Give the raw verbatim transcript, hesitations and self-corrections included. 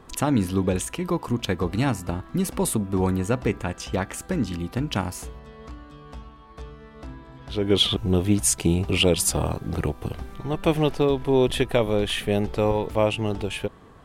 Psami z lubelskiego Kruczego Gniazda nie sposób było nie zapytać, jak spędzili ten czas. Grzegorz Nowicki, żerca grupy. Na pewno to było ciekawe święto, ważne doświadczenie.